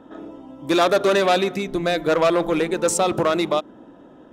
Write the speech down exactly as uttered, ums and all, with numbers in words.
विलादत होने वाली थी, तो मैं घर वालों को लेके दस साल पुरानी बात